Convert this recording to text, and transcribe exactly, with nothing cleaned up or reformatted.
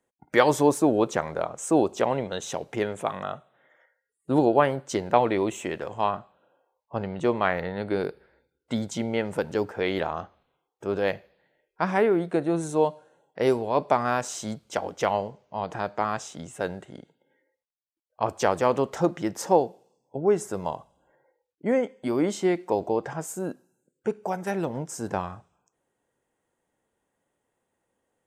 不要说是我讲的啊，是我教你们的小偏方啊。如果万一减到流血的话，哦，你们就买那个低筋面粉就可以啦，对不对？啊，还有一个就是说，哎，我要帮他洗脚脚哦，他帮他洗身体，哦，脚脚都特别臭，哦，为什么？因为有一些狗狗它是被关在笼子的啊。